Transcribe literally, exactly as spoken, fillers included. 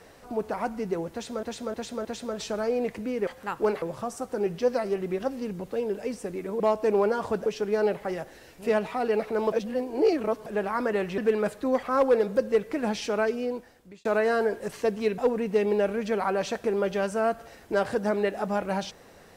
متعدده وتشمل تشمل تشمل تشمل شرايين كبيره، نعم. وخاصه الجذع يلي بيغذي البطين الايسري اللي هو باطن وناخذ شريان الحياه. في هالحاله نحن مضطرين نغرق للعمل الجلب المفتوحه ونبدل كل هالشرايين بشريان الثدي، الاورده من الرجل على شكل مجازات ناخذها من الابهر لهالش